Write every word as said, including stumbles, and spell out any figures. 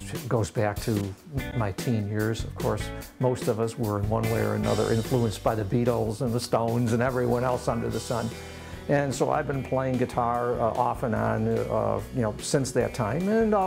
It goes back to my teen years. Of course, most of us were in one way or another influenced by the Beatles and the Stones and everyone else under the sun. And so I've been playing guitar uh, off and on, uh, you know, since that time. And